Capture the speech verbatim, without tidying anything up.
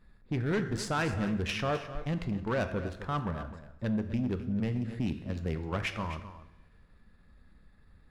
He heard beside him the sharp, panting breath of his comrades and the beat of many feet as they rushed on.